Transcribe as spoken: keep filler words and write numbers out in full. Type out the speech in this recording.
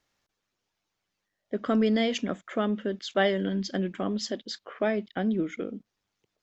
The combination of trumpets, violins and a drum set is quite unusual.